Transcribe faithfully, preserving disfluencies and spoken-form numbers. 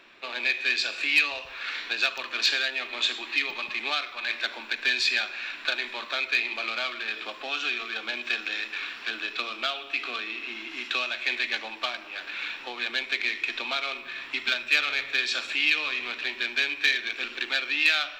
En este desafío de ya por tercer año consecutivo continuar con esta competencia tan importante es invalorable tu apoyo y obviamente el de, el de todo el náutico y, y, y toda la gente que acompaña. Obviamente que, que tomaron y plantearon este desafío y nuestro intendente desde el primer día